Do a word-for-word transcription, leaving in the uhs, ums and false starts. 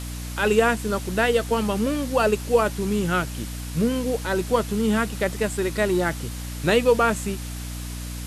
aliasi na kudai ya kwamba Mungu alikuwa hatumii haki. Mungu alikuwa hatumii haki katika serikali yake. Na hivyo basi